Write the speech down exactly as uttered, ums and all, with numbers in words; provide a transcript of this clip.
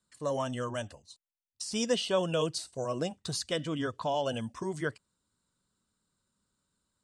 flow on your rentals. See the show notes for a link to schedule your call and improve your